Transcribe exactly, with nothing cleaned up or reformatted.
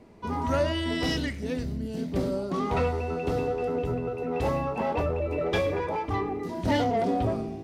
Really gave me a buzz.